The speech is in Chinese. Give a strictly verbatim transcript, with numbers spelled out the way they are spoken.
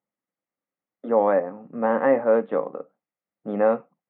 有诶，蛮爱喝酒的。你呢？